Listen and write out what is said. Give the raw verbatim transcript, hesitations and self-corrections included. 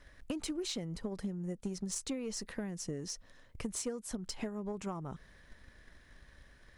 Intuition told him that these mysterious occurrences concealed some terrible drama.